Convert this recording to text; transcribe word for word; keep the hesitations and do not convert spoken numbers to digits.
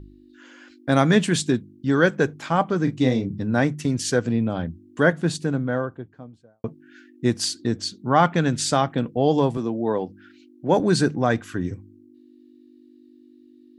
And I'm interested, you're at the top of the game in nineteen seventy-nine. Breakfast in America comes out. It's it's rocking and socking all over the world. What was it like for you?